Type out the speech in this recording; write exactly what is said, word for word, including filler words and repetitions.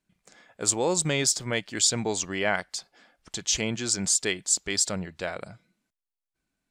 as well as Maze to make your symbols react to changes in states based on your data.